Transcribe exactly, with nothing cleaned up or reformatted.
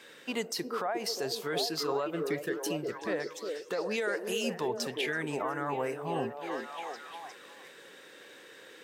to Christ, as verses eleven through thirteen depict, that we are able to journey on our way home.